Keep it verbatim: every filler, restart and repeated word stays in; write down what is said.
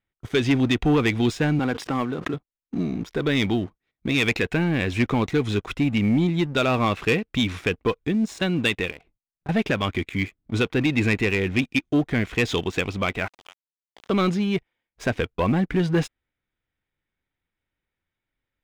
Vous faisiez vos dépôts avec vos scènes dans la petite enveloppe, là. Hum, c'était bien beau. Mais avec le temps, ce vieux compte-là vous a coûté des milliers de dollars en frais, puis vous ne faites pas une scène d'intérêt. Avec la banque Q, vous obtenez des intérêts élevés et aucun frais sur vos services bancaires. Autrement dit, ça fait pas mal plus de